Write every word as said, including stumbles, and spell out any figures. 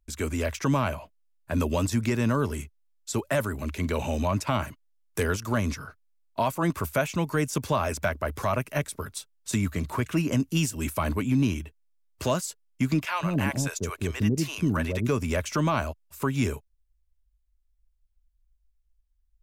go the extra mile, and the ones who get in early so everyone can go home on time. There's Grainger, offering professional-grade supplies backed by product experts so you can quickly and easily find what you need. Plus, you can count on access to a committed team ready to go the extra mile for you.